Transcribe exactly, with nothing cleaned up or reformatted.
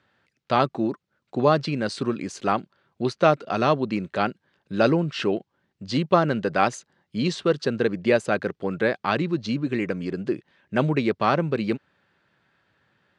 தாக்கூர், குவாஜி நஸ்ருல் இஸ்லாம், Ustad Alauddin Khan, Lalon show, Jibanananda Das, Ishwar சந்திர வித்யாசாகர் போன்ற அறிவு ஜீவிகளிடம் இருந்து நம்முடைய பாரம்பரியம்